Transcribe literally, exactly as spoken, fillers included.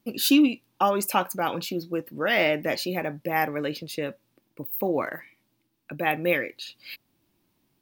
she always talked about when she was with Red that she had a bad relationship before, a bad marriage.